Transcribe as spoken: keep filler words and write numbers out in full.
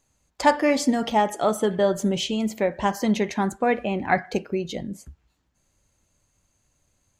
Tucker Sno-Cats also builds machines for passenger transport in Arctic regions.